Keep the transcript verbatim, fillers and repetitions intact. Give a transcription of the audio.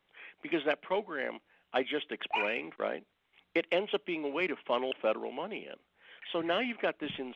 Because that program I just explained, right, it ends up being a way to funnel federal money in. So now you've got this